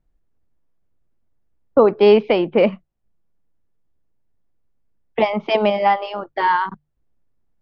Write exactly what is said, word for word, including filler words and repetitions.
सोचे ही सही थे। फ्रेंड से मिलना नहीं होता।